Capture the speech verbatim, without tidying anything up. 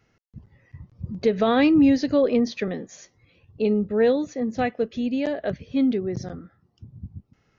Divine musical instruments in Brill's Encyclopedia of Hinduism.